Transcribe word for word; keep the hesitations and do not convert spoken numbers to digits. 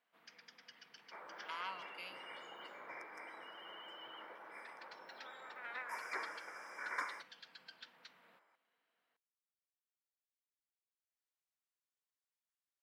Ah, ok.